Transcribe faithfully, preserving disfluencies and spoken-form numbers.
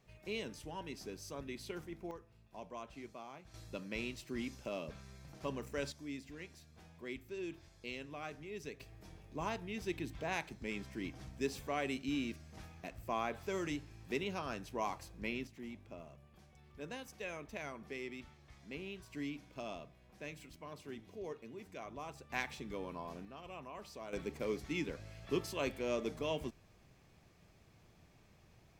And Swami Says Sunday Surf Report, all brought to you by the Main Street Pub. Home of fresh squeezed drinks, great food, and live music. Live music is back at Main Street this Friday Eve at five thirty. Vinnie Hines rocks Main Street Pub. Now that's downtown, baby. Main Street Pub. Thanks for sponsoring the report, and we've got lots of action going on, and not on our side of the coast either. Looks like uh, the Gulf is